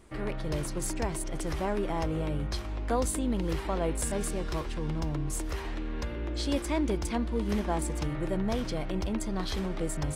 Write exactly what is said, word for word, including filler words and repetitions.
Curriculars was stressed at a very early age. Gul seemingly followed sociocultural norms. She attended Temple University with a major in international business.